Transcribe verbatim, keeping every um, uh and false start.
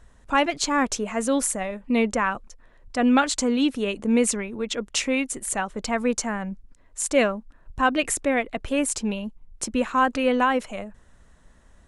Private charity has also, no doubt, done much to alleviate the misery which obtrudes itself at every turn. Still, public spirit appears to me to be hardly alive here.